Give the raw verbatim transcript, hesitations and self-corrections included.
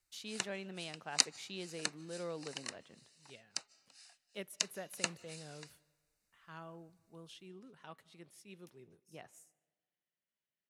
She is joining the Mae Young Classic. She is a literal living legend. Yeah. It's it's that same thing of how will she lose? How can she conceivably lose? Yes.